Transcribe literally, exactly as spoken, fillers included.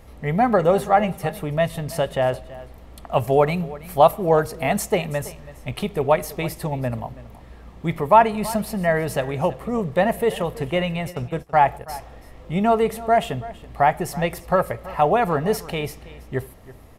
Remember those writing tips we mentioned, such as avoiding fluff words and statements and keep the white space to a minimum. We provided you some scenarios that we hope proved beneficial to getting in some good practice. You know the expression, practice makes perfect. However, in this case, your